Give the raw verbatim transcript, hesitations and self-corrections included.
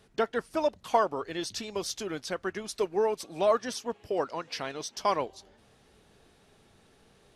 Doctor Philip Carver and his team of students have produced the world's largest report on China's tunnels.